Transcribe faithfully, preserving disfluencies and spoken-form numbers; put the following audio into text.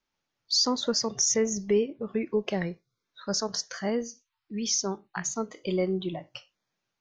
cent soixante-seize B rue Au Carré, soixante-treize, huit cents à Sainte-Hélène-du-Lac